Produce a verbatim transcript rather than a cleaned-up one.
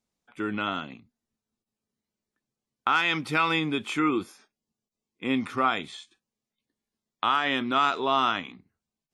chapter nine. I am telling the truth in Christ. I am not lying.